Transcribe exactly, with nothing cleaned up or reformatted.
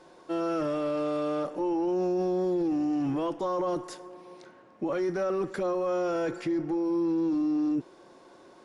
انفطرت وإذا الكواكب